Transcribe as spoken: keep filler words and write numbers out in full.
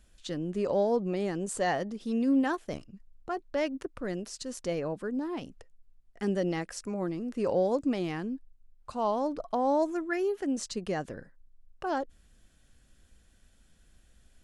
The old man said he knew nothing, but begged the prince to stay overnight. And the next morning the old man called all the ravens together, but